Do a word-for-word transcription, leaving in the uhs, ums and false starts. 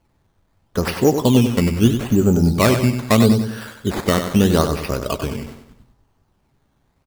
Das Vorkommen von Wildtieren in beiden Tannen ist stark von der Jahreszeit abhängig.